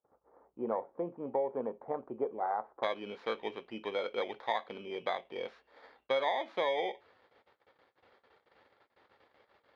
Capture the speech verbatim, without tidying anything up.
you know, thinking both in an attempt to get laughs, probably in the circles of people that, that were talking to me about this, but also